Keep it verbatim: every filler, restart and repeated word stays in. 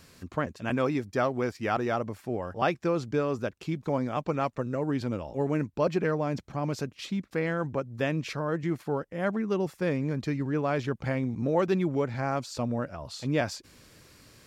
in print. And I know you've dealt with yada yada before, like those bills that keep going up and up for no reason at all. Or when budget airlines promise a cheap fare, but then charge you for every little thing until you realize you're paying more than you would have somewhere else. And yes,